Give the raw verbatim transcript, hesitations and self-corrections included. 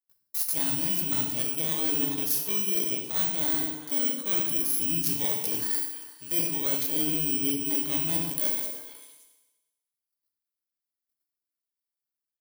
Kami materiałem kosztuje uwaga tylko dziesięć złotych. Wygładzenie jednego metra.